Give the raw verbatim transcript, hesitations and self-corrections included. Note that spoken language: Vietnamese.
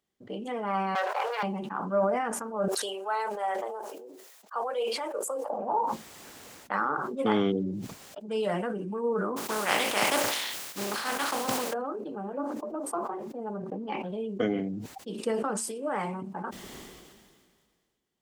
Kiểu như là, cả ngày hoạt động rồi á, xong rồi chiều qua về nên là, kiểu, không có đi sát được với cổ. Đó, với lại Ừm. em đi rồi nó bị mưa nữa, mưa rả rả rích, ừm, hông nó không có mưa lớn nhưng mà nó lất phất, lất phất á, nên là mình cũng ngại đi. Ừm. Thì chơi có một xíu à, đó.